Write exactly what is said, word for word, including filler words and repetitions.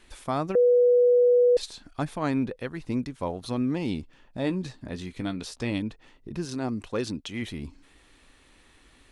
Father, I find everything devolves on me, and, as you can understand, it is an unpleasant duty.